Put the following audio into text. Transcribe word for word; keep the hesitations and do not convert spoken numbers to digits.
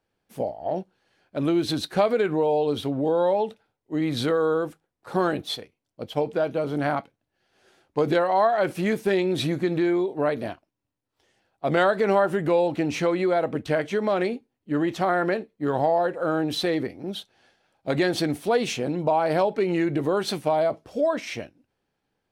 fall and lose its coveted role as the world reserve currency. Let's hope that doesn't happen. But there are a few things you can do right now. American Hartford Gold can show you how to protect your money, your retirement, your hard-earned savings against inflation by helping you diversify a portion